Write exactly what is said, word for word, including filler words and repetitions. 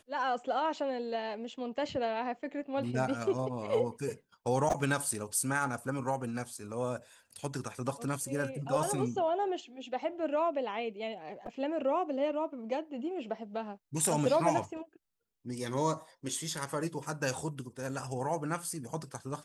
لا اصل اه عشان ال- مش منتشرة فكرة ملحد دي. لا اه هو ك- هو رعب نفسي، لو تسمع عن افلام الرعب النفسي اللي هو تحطك تحت ضغط نفسي كده، اوكي، انت او انا بص، اصلا. هو انا مش مش بحب الرعب العادي، يعني افلام الرعب اللي هي الرعب بجد دي مش بحبها. بص هو بس مش الرعب رعب، النفسي ممكن. يعني هو مش فيش عفاريت وحد هيخضك وبتاع، لا هو رعب نفسي بيحطك تحت ضغط